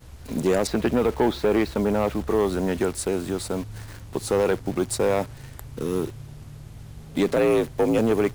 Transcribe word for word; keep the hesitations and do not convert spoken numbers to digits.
Já jsem teď měl takovou sérii seminářů pro zemědělce, jezdil jsem po celé republice a je tady poměrně veliký